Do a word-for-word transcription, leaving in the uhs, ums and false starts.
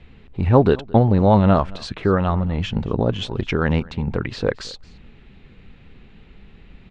He held it only long enough to secure a nomination to the legislature in eighteen thirty-six.